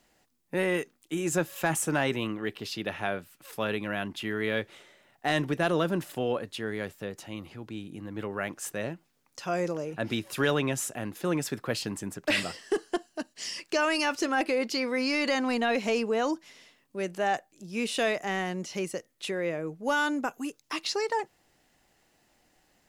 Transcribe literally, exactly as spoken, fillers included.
It is a fascinating Rikishi to have floating around Juryo. And with that eleven four at Juryo thirteen, he'll be in the middle ranks there. Totally. And be thrilling us and filling us with questions in September. Going up to Makuuchi Ryuden, we know he will with that Yusho, and he's at Juryo one, but we actually don't